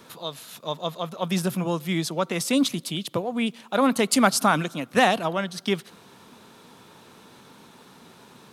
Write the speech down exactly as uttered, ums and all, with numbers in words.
of, of, of, of these different worldviews, what they essentially teach. But what we, I don't want to take too much time looking at that. I want to just give